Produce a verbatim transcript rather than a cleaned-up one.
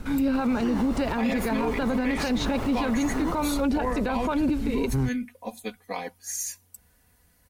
Wir haben eine gute Ernte gehabt, aber dann ist ein schrecklicher Wind gekommen und hat sie davon geweht.